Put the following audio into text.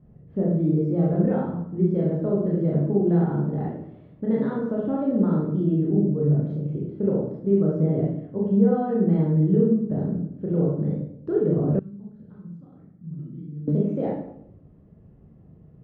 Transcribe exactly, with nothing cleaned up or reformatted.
För att vi är så jävla bra. Vi är så jävla stolta, vi är så jävla coola, allt det där. Men en ansvarstagande man är ju oerhört sexigt. Förlåt, det är bara att säga det. Och gör män lumpen, förlåt mig, då gör de också ansvar. Och då blir de sexiga.